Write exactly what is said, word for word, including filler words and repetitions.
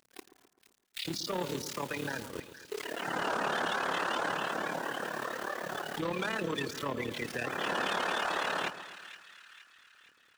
He saw his throbbing manhood. Your manhood is throbbing, she said.